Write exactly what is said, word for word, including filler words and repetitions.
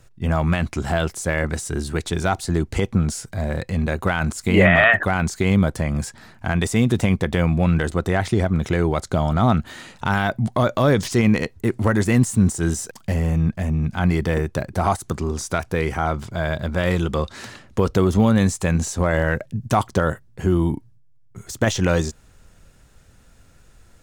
you know, mental health services, which is absolute pittance uh, in the grand scheme, yeah. grand scheme of things. And they seem to think they're doing wonders, but they actually haven't a clue what's going on. Uh, I, I've seen it, it, where there's instances in, in any of the, the, the hospitals that they have uh, available. But there was one instance where a doctor who specialises